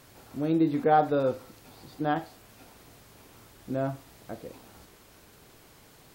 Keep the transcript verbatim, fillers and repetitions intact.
Wayne, did you grab the snacks? No? Okay.